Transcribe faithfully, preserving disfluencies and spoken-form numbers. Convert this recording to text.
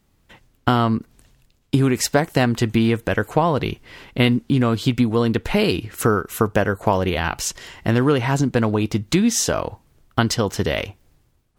um, he would expect them to be of better quality. And, you know, he'd be willing to pay for, for better quality apps. And there really hasn't been a way to do so until today.